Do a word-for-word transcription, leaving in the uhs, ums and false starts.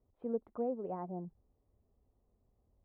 She looked gravely at him.